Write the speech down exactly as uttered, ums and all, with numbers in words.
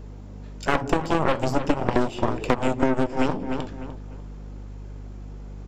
I'm thinking of visiting Malaysia. Can you go with me?